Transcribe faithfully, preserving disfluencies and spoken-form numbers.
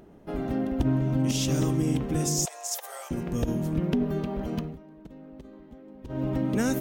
You shower me blessings from above.